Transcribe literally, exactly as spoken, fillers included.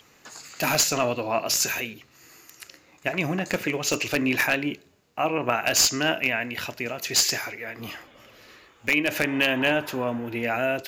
تحسن وضعها الصحي. يعني هناك في الوسط الفني الحالي أربع أسماء يعني خطيرات في السحر، يعني بين فنانات ومذيعات